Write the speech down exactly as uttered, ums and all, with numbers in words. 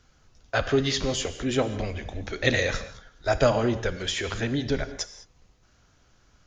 (Applaudissements sur plusieurs bancs du groupe L R.) La parole est à Monsieur Rémi Delatte.